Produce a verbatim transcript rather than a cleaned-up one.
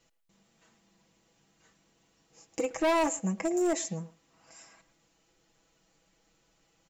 прекрасно конечно